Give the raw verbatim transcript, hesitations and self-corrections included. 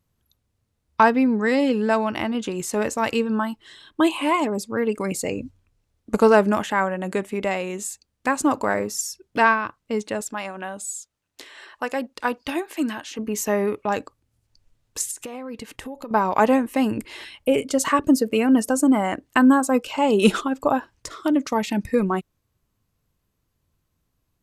I've been really low on energy, so it's like even my my hair is really greasy because I've not showered in a good few days. That's not gross. That is just my illness. Like, I, I don't think that should be so, like, scary to talk about. I don't think. It just happens with the illness, doesn't it? And that's okay. I've got a ton of dry shampoo in my